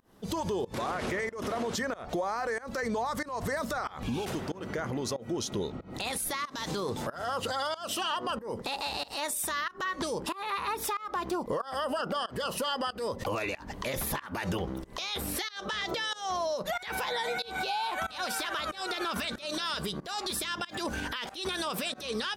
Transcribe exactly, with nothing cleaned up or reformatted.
Tudo. Vaqueiro Tramontina, quarenta e nove reais e noventa centavos. Locutor Carlos Augusto. É sábado. É, é sábado. É, é, é sábado. É, é sábado. É, é verdade, é sábado. Olha, é sábado. É sábado. Tá falando de quê? É o Sabadão da noventa e nove. Todo sábado, aqui na noventa e nove